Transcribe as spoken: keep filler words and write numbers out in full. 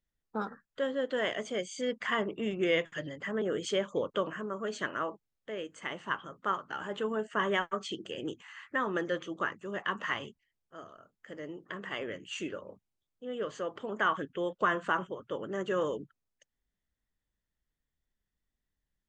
嗯，对对对，而且是看预约，可能他们有一些活动，他们会想要被采访和报道，他就会发邀请给你。那我们的主管就会安排，呃，可能安排人去咯。因为有时候碰到很多官方活动，那就